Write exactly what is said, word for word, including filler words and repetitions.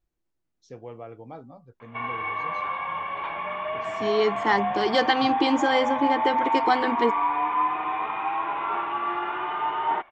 se vuelva algo mal, ¿no? Dependiendo de los dos. Sí, exacto. Yo también pienso eso, fíjate, porque cuando empecé